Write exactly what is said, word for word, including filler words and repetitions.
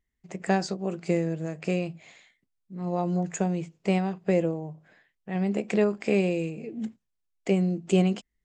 este caso porque de verdad que no va mucho a mis temas, pero realmente creo que ten- tienen que